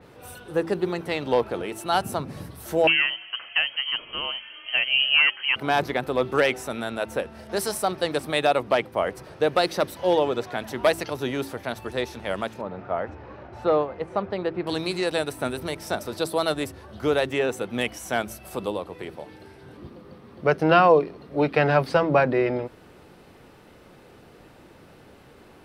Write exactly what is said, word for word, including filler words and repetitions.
that could be maintained locally. It's not some form magic until it breaks and then that's it. This is something that's made out of bike parts. There are bike shops all over this country. Bicycles are used for transportation here, much more than cars. So it's something that people immediately understand. It makes sense. It's just one of these good ideas that makes sense for the local people. But now we can have somebody in